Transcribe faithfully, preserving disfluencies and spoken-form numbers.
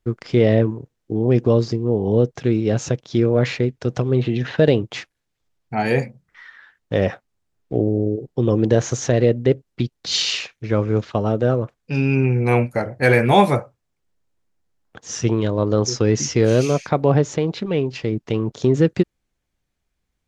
o que é um igualzinho ao outro, e essa aqui eu achei totalmente diferente. Ah, é? É, o, o nome dessa série é The Pitt. Já ouviu falar dela? Hum, não, cara. Ela é nova? Sim, ela lançou esse ano, acabou recentemente, aí tem quinze episódios.